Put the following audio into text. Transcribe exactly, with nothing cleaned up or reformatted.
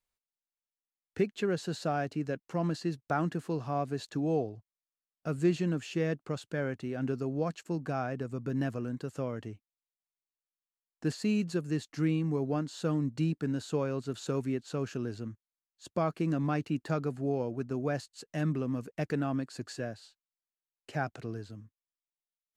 Picture a society that promises bountiful harvest to all, a vision of shared prosperity under the watchful guide of a benevolent authority. The seeds of this dream were once sown deep in the soils of Soviet socialism, sparking a mighty tug-of-war with the West's emblem of economic success, capitalism.